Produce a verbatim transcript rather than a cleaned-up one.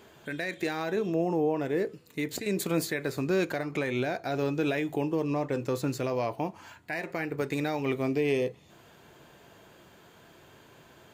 ரெண்டாயிரத்தி ஆறு மூணு ஓனரு. எஃப்சி இன்சூரன்ஸ் ஸ்டேட்டஸ் வந்து கரண்ட்டில் இல்லை. அது வந்து லைவ் கொண்டு வரணும், டென் தௌசண்ட் செலவாகும். டயர் பாயிண்ட் பார்த்திங்கன்னா உங்களுக்கு வந்து